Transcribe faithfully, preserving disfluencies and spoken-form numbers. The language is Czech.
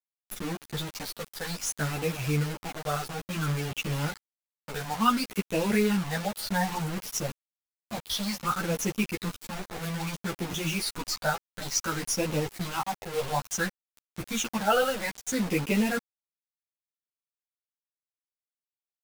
kteří často v celých stádech hynou a uvázají na většinách, by mohla být i teorie nemocného vůdce. O tří z dvaceti kytovců povinulých na pobřeží Skotska, Pejskavice, Delfína a Kulohlavce totiž odhalili vědci degenerativní